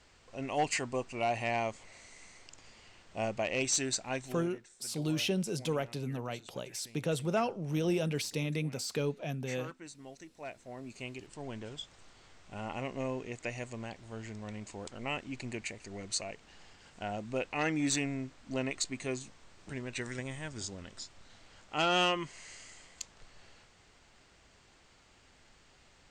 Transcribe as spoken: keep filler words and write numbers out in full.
an Ultrabook that I have uh, by Asus. I've for solutions is directed in the right place, because without really understanding the scope and the Chirp is multi-platform. You can get it for Windows. Uh, I don't know if they have a Mac version running for it or not. You can go check their website. Uh, but I'm using Linux because pretty much everything I have is Linux. Um,